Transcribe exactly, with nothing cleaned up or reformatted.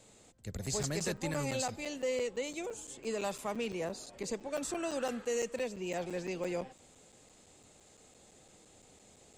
Que precisamente pues que se tienen pongan en la piel de, de ellos y de las familias, que se pongan solo durante de tres días, les digo yo.